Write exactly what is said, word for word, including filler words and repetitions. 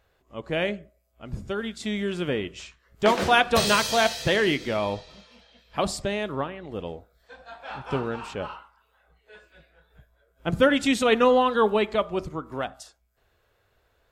Okay? I'm thirty-two years of age. Don't clap, don't not clap. There you go. House band, Ryan Little. With the rim shot. I'm thirty-two, so I no longer wake up with regret.